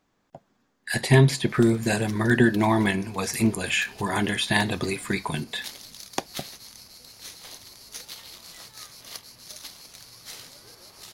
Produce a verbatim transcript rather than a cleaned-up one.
Attempts to prove that a murdered Norman was English were understandably frequent.